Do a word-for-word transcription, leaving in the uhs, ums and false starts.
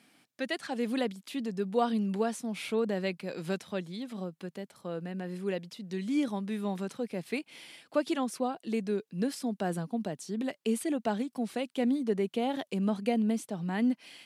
Peut-être avez-vous l'habitude de boire une boisson chaude avec votre livre, peut-être même avez-vous l'habitude de lire en buvant votre café. Quoi qu'il en soit, les deux ne sont pas incompatibles et c'est le pari qu'ont fait Camille de Decker et Morgane Mestermann,